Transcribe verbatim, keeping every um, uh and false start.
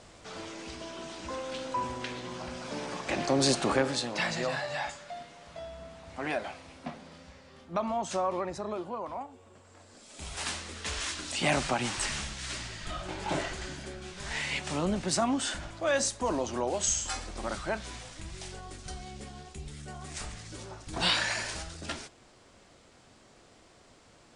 Que entonces tu jefe se volvió. Ya, ya, ya, ya. Olvídalo. Vamos a organizarlo del juego, ¿no? Fiero, pariente. ¿Y por dónde empezamos? Pues por los globos. ¿Te toca recoger?